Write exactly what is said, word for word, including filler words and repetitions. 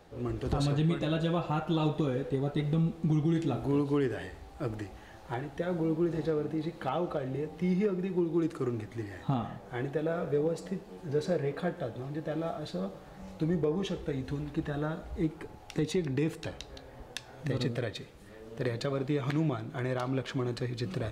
म्हणतो तसं. म्हणजे मी त्याला जेव्हा हात लावतोय तेव्हा ते एकदम गुळगुळीत लाग गुळगुळीत आहे अगदी. आणि त्या गुळगुळीत ह्याच्यावरती जी काव काढली आहे तीही अगदी गुळगुळीत करून घेतलेली आहे. आणि त्याला व्यवस्थित जसं रेखाटतात ना, म्हणजे त्याला असं तुम्ही बघू शकता इथून की त्याला एक त्याची एक डेप्थ आहे त्या चित्राची. तर ह्याच्यावरती हनुमान आणि राम लक्ष्मणाचं हे चित्र आहे.